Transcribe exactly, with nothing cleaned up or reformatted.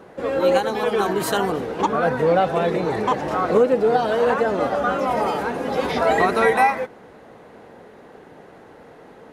एखादा म्हणून अमृतसर म्हणून मला जोड़ा पार्टी हो तो जोड़ा होएगा क्या हुआ?